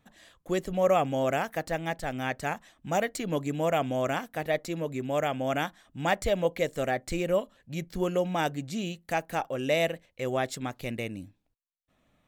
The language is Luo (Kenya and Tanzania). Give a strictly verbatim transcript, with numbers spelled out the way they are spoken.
kweth moro amora kata ng'ato ang'ata mar timo gimoro amora kata timo gimoro amora matemo ketho ratiro gi thuolo mag ji kaka oler e wach makendeni.